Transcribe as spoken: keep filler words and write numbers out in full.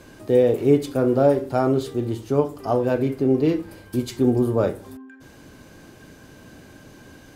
эч кандай тааныш билиш жок, алгоритмди эч ким бузбайт.